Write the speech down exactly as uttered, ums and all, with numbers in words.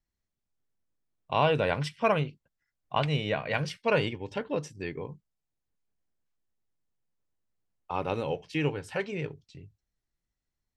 아, 나 양식파랑 이- 아니 야, 양식파랑 얘기 못 할 것 같은데 이거. 아, 나는 억지로 그냥 살기 위해 먹지.